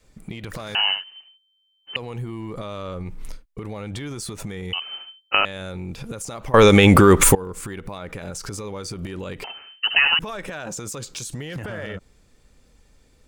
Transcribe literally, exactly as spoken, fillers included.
need to find someone who um, would want to do this with me, and that's not part of the main group for Free to Podcast, because otherwise it would be like podcast. It's like just me and Faye.